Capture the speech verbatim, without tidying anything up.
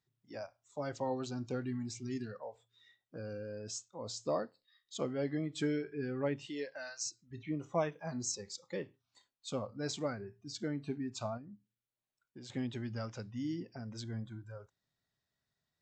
yeah, five hours and thirty minutes later of uh, start. So we are going to uh, write here as between five and six. Okay, so let's write it. This is going to be time, this is going to be delta D, and this is going to be delta.